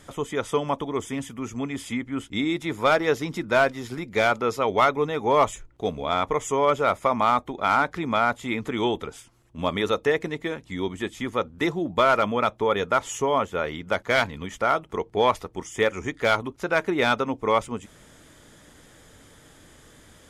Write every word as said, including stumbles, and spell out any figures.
Associação Mato Grossense dos Municípios e de várias entidades ligadas ao agronegócio, como a ProSoja, a FAMATO, a Acrimate, entre outras. Uma mesa técnica que objetiva derrubar a moratória da soja e da carne no estado, proposta por Sérgio Ricardo, será criada no próximo dia.